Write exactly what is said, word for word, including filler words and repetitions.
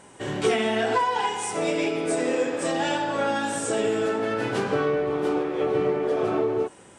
Can I speak to Deborah Sue?